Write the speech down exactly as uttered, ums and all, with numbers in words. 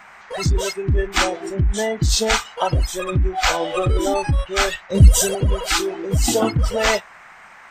Pussy looking good, love and nature. I'm feeling good on the low, yeah. It's feeling good, it's so clear.